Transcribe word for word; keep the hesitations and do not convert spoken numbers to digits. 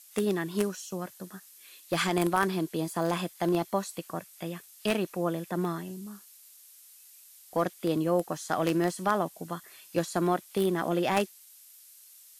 Tiinan hiussuortuma ja hänen vanhempiensa lähettämiä postikortteja eri puolilta maailmaa. Korttien joukossa oli myös valokuva, jossa Mortiina oli äiti